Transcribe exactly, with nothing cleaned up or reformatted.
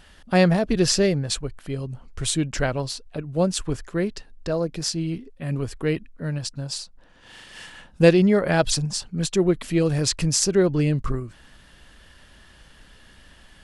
"I am happy to say, Miss Wickfield," pursued Traddles, at once with great delicacy and with great earnestness, "that in your absence Mister Wickfield has considerably improved.